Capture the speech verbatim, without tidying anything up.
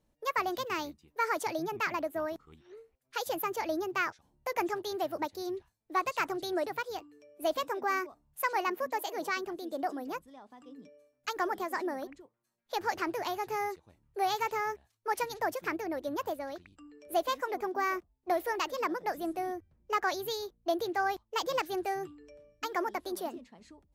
Nhấp vào liên kết này và hỏi trợ lý nhân tạo là được rồi. Hãy chuyển sang trợ lý nhân tạo. Tôi cần thông tin về vụ Bạch Kim và tất cả thông tin mới được phát hiện. Giấy phép thông qua. Sau mười lăm phút tôi sẽ gửi cho anh thông tin tiến độ mới nhất. Anh có một theo dõi mới. Hiệp hội thám tử Agatha. Người Agatha, một trong những tổ chức thám tử nổi tiếng nhất thế giới. Giấy phép không được thông qua. Đối phương đã thiết lập mức độ riêng tư. Là có ý gì? Đến tìm tôi, lại thiết lập riêng tư. Anh có một tập tin chuyển.